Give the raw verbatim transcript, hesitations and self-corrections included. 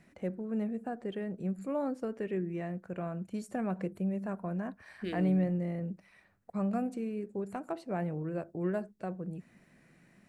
대부분의 회사들은 인플루언서들을 위한 그런 디지털 마케팅 회사거나 음, 아니면은 관광지고 땅값이 많이 올라, 올랐다 보니